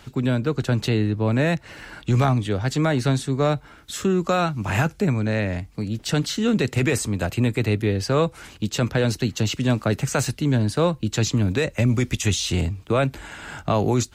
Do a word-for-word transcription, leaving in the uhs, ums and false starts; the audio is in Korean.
구 년도 그 전체 일본의 유망주. 하지만 이 선수가 술과 마약 때문에 이천칠 년도에 데뷔했습니다. 뒤늦게 데뷔해서 이천팔 년부터 이천십이 년까지 텍사스 뛰면서 이천십 년도에 엠브이피 출신. 또한